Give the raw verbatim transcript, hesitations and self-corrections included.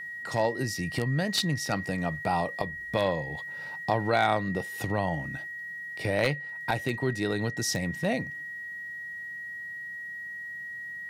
recall Ezekiel mentioning something about a bow around the throne. Okay? I think we're dealing with the same thing.